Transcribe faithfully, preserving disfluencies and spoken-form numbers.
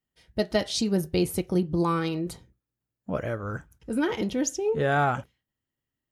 but that she was basically blind. Whatever. Isn't that interesting? Yeah.